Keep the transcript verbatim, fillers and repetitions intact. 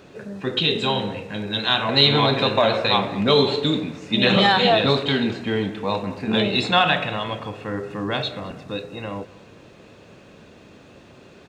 For kids only. I mean, they're not. And they even went so far as saying no students. You know, yeah. Yeah. No students during twelve and two. I mean, it's not economical for for restaurants, but you know.